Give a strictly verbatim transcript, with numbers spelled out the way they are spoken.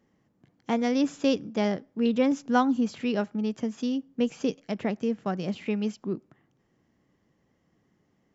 analysts said the region's long history of militancy makes it attractive for the extremist group